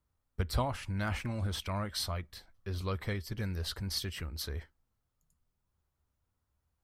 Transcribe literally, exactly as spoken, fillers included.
Batoche National Historic Site is located in this constituency.